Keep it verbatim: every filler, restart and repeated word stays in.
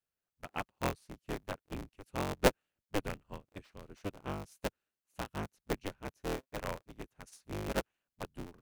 و ابحاثی که در این کتاب بدانها اشاره شده است فقط به جهت ارائه تصویر و دور